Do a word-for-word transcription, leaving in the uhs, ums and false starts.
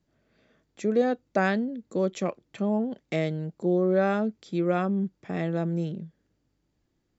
Julia Tan Goh Chok Tong and Gaurav Kripalani